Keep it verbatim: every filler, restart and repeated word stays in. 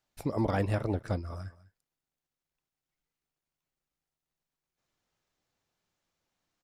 am Rhein-Herne-Kanal.